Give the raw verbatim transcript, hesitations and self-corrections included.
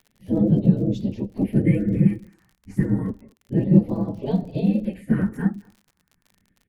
Sonunda diyordum işte çok kafa dengi, işte muhabbet arıyor falan filan. İyiydik zaten.